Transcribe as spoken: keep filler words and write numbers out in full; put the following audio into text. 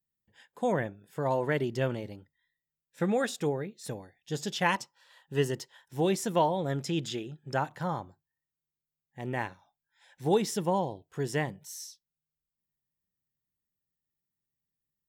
Corim for already donating. For more stories or just a chat, visit voice of all m t g dot com. And now, Voice of All presents